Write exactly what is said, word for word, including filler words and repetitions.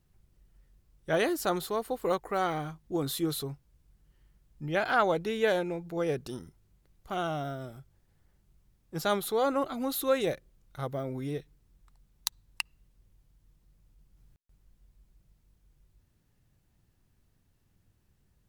Yɛayɛ nsamsoɔ foforɔ koraa wɔ nsuo so. Nnua a wɔde yɛɛ no boɔ yɛ den paa. Nsamsoɔ no ahosuo yɛ ahabawuiɛ.